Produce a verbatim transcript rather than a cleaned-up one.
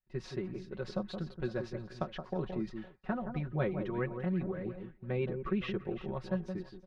It is seen that a substance possessing such qualities cannot be weighed or in any way made appreciable to our senses.